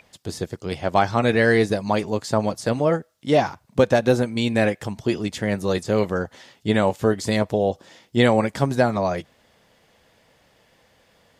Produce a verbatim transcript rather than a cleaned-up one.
specifically. Have I hunted areas that might look somewhat similar? Yeah, but that doesn't mean that it completely translates over. You know, for example, you know, when it comes down to like